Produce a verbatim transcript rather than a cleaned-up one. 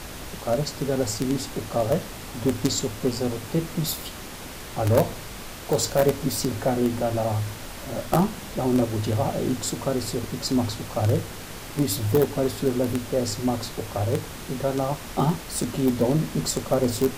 au carré est égal à sinus au carré, deux pi sur t zéro t plus phi. Alors, cos carré plus sin carré égale à euh, un, là on aboutira à x au carré sur x max au carré, plus v au carré sur la vitesse max au carré, égale à un, ce qui donne x au carré sur